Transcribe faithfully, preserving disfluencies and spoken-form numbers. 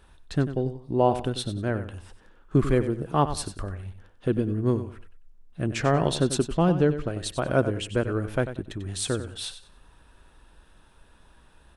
Temple, Loftus, and Meredith, who favored the opposite party, had been removed, and Charles had supplied their place by others better affected to his service.